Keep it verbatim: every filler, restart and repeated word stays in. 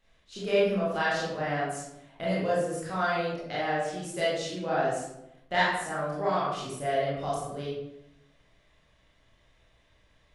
She gave him a flashing glance, and it was as kind as he said she was. "That sounds wrong," she said impulsively.